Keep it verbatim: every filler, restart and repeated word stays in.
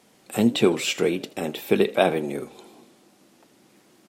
Antill Street and Phillip Avenue.